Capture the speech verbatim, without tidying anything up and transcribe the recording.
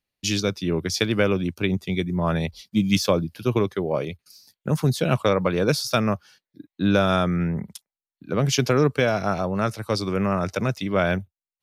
legislativo, che sia a livello di printing di money, di, di soldi, tutto quello che vuoi, non funziona quella roba lì. Adesso stanno la, la Banca Centrale Europea ha un'altra cosa dove non ha un'alternativa, è